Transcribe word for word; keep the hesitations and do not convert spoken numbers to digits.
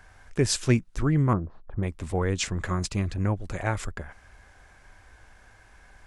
It took this fleet three months to make the voyage from Constantinople to Africa.